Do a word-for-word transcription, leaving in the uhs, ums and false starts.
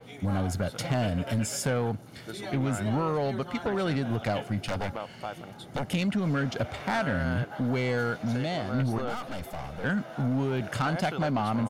when I was about ten, and so it was rural, but people really did look out for each other. There came to emerge a pattern where men, who were not my father, would contact my mom and